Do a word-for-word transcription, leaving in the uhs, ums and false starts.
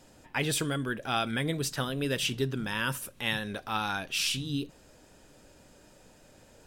I just remembered, uh, Megan was telling me that she did the math, and uh, she